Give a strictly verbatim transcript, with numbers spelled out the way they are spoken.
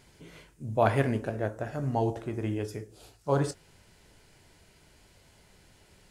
बाहर निकल जाता है माउथ के ज़रिए से। और इस